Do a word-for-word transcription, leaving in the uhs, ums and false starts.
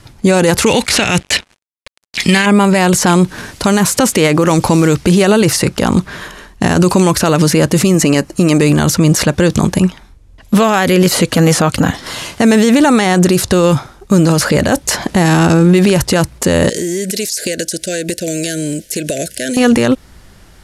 gör det. Jag tror också att när man väl sen tar nästa steg och de kommer upp i hela livscykeln, då kommer också alla få se att det finns inget, ingen byggnad som inte släpper ut någonting. Vad är det i livscykeln ni saknar? Ja, men vi vill ha med drift- och underhållsskedet. Eh, vi vet ju att eh, i driftsskedet så tar ju betongen tillbaka en hel del.